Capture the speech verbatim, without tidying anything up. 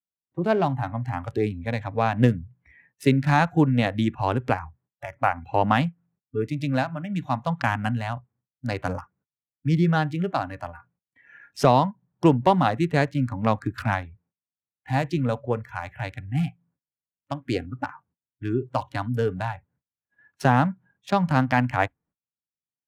ทุกท่านลองถามคำถามกับตัวเองก็ได้ครับว่าหนึ่งสินค้าคุณเนี่ยดีพอหรือเปล่าแตกต่างพอไหมหรือจริงๆแล้วมันไม่มีความต้องการนั้นแล้วในตลาดมีดีมานด์จริงหรือเปล่าในตลาดสองกลุ่มเป้าหมายที่แท้จริงของเราคือใครแท้จริงเราควรขายใครกันแน่ต้องเปลี่ยนหรือเปล่าหรือตอกย้ำเดิมได้สามช่องทางการขาย